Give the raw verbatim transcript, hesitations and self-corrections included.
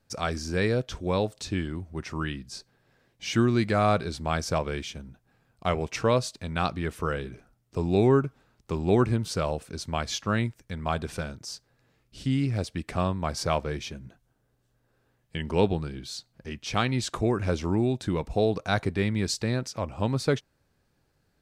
Isaiah twelve two, which reads, "Surely God is my salvation. I will trust and not be afraid. The Lord, the Lord himself is my strength and my defense. He has become my salvation." In global news, a Chinese court has ruled to uphold academia's stance on homosexuality.